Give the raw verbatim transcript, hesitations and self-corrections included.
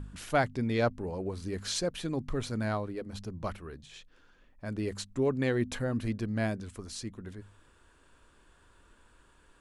fact in the uproar was the exceptional personality of Mister Butteridge and the extraordinary terms he demanded for the secret of it.